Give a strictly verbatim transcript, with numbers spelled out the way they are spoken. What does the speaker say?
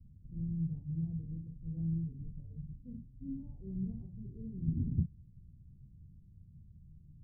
in damuna da lokacin rani da dai sauransu. To shi ma wannan akwai irin